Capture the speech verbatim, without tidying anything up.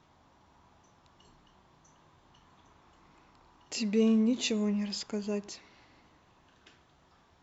тебе ничего не рассказать